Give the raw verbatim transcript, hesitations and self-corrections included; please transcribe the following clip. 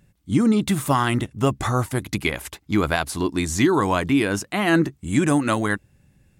You need to find the perfect gift. You have absolutely zero ideas and you don't know where